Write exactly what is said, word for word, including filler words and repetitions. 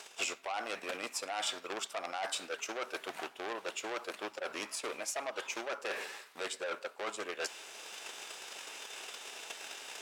županije dionici našeg društva na način da čuvate tu kulturu, da čuvate tu tradiciju, ne samo da čuvate, već da ju također i